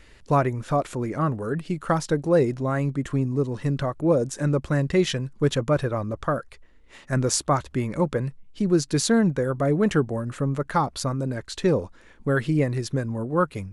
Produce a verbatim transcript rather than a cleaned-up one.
Plodding thoughtfully onward, he crossed a glade lying between Little Hintock Woods and the plantation which abutted on the park, and the spot being open, he was discerned there by Winterbourne from the copse on the next hill, where he and his men were working.